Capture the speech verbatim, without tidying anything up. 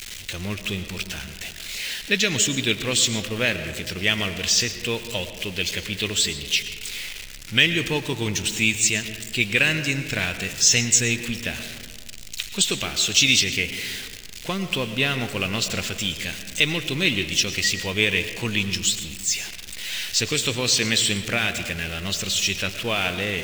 molto importante. Leggiamo subito il prossimo proverbio che troviamo al versetto otto del capitolo sedici. Meglio poco con giustizia che grandi entrate senza equità. Questo passo ci dice che quanto abbiamo con la nostra fatica è molto meglio di ciò che si può avere con l'ingiustizia. Se questo fosse messo in pratica nella nostra società attuale,